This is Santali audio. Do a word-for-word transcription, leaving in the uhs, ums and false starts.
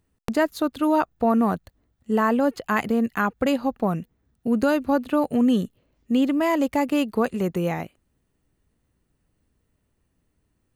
ᱚᱡᱟᱛᱥᱚᱛᱨᱩᱣᱟᱜ ᱯᱚᱱᱚᱛ ᱞᱟᱞᱚᱪ ᱟᱡᱨᱮᱱ ᱟᱯᱲᱮ ᱦᱚᱯᱚᱱ ᱩᱫᱚᱭᱵᱷᱚᱫᱨᱚ ᱩᱱᱤ ᱱᱤᱨᱢᱟᱭᱟ ᱞᱮᱠᱟᱜᱮᱭ ᱜᱚᱡ ᱞᱮᱫᱮᱭᱟᱭ ᱾